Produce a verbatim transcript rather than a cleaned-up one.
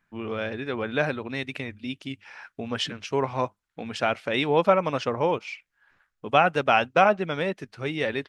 ووالدها وقال لها الاغنيه دي كانت ليكي، ومش هنشرها ومش عارفه ايه، وهو فعلا ما نشرهاش. وبعد بعد بعد ما ماتت هي قالت